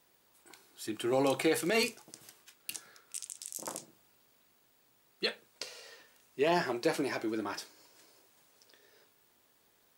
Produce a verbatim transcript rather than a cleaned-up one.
Seem to roll okay for me. Yep. Yeah, I'm definitely happy with the mat.